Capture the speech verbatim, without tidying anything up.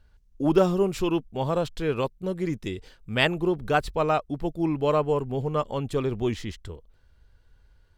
উদাহরণস্বরূপ, মহারাষ্ট্রের রত্নগিরিতে ম্যানগ্রোভ গাছপালা উপকূল বরাবর মোহনা অঞ্চলের বৈশিষ্ট্য।